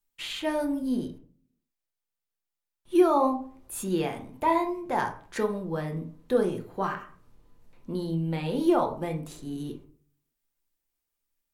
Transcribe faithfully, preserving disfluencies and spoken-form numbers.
生意。用简单的中文对话，你没有问题。